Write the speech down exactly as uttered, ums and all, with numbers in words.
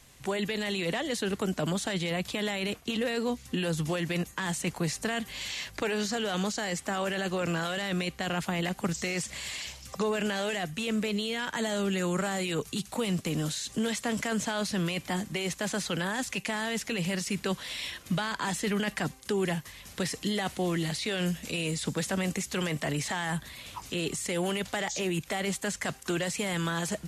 vuelven a liberar, eso lo contamos ayer aquí al aire, y luego los vuelven a secuestrar. Por eso saludamos a esta hora a la gobernadora de Meta, Rafaela Cortés. Gobernadora, bienvenida a la W Radio y cuéntenos, ¿no están cansados en Meta de estas sazonadas que cada vez que el ejército va a hacer una captura, pues la población eh, supuestamente instrumentalizada eh, se une para evitar estas capturas y además